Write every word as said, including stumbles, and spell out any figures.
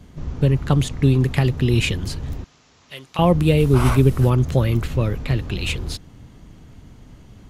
when it comes to doing the calculations. And Power B I, we will give it one point for calculations.